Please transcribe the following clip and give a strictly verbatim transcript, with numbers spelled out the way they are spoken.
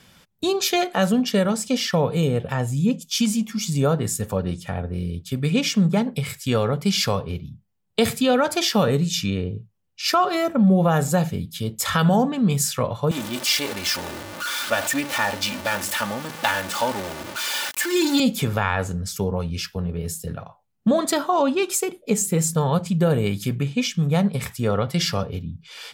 این شعر از اون شعراست که شاعر از یک چیزی توش زیاد استفاده کرده که بهش میگن اختیارات شاعری. اختیارات شاعری چیه؟ شاعر موظفه که تمام مصرع‌های یک شعرش رو و توی ترجیع بند تمام بندها رو توی یک وزن سرایش کنه به اصطلاح. منتها یک سری استثناءاتی داره که بهش میگن اختیارات شاعری.